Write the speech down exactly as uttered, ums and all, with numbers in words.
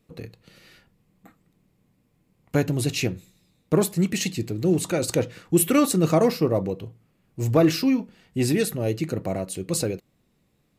работает. Поэтому зачем? Просто не пишите это. Ну, скажешь, устроился на хорошую работу. В большую известную ай ти-корпорацию. Посоветую.